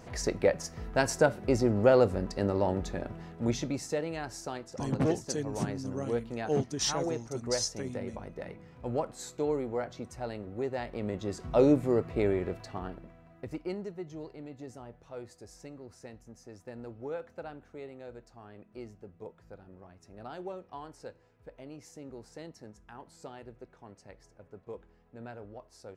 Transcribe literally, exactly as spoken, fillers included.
it gets. That stuff is irrelevant in the long term. We should be setting our sights on the distant horizon and working out how we're progressing day by day and what story we're actually telling with our images over a period of time. If the individual images I post are single sentences, then the work that I'm creating over time is the book that I'm writing. And I won't answer for any single sentence outside of the context of the book, no matter what social